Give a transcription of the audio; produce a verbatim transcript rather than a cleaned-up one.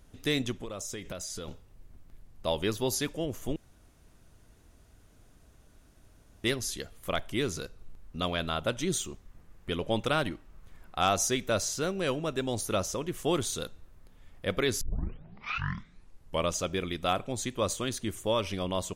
entende por aceitação. Talvez você confunda. Fraqueza. Não é nada disso. Pelo contrário, a aceitação é uma demonstração de força. É preciso para saber lidar com situações que fogem ao nosso